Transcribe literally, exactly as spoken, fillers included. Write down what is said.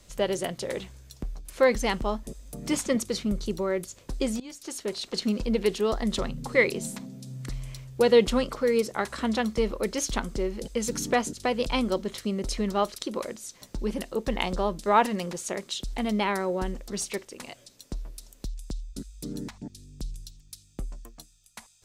that is entered. For example, distance between keyboards is used to switch between individual and joint queries. Whether joint queries are conjunctive or disjunctive is expressed by the angle between the two involved keyboards, with an open angle broadening the search and a narrow one restricting it.